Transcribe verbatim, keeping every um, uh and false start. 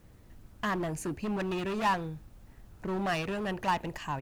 อ่านหนังสือพิมพ์วันนี้หรือยังรู้ไหมเรื่องนั้นกลายเป็นข่าว